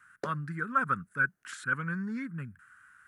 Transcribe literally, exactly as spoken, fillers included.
On the eleventh at seven in the evening.